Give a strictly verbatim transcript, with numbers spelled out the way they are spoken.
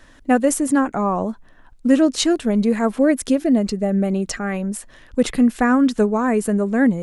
Now this is not all. Little children do have words given unto them many times, which confound the wise and the learned.